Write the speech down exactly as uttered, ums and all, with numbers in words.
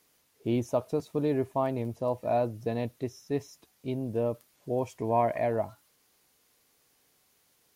He successfully refined himself as a geneticist in the post-war era.